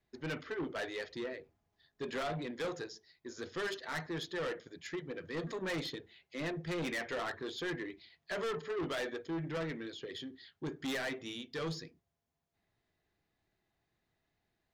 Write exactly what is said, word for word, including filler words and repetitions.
has been approved by the F D A. The drug, Inviltus, is the first ocular steroid for the treatment of inflammation and pain after ocular surgery ever approved by the Food and Drug Administration with B I D dosing.